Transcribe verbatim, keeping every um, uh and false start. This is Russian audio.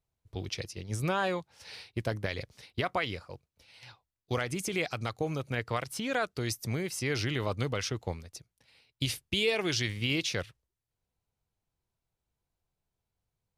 получать я не знаю и так далее. Я поехал. У родителей однокомнатная квартира, то есть мы все жили в одной большой комнате. И в первый же вечер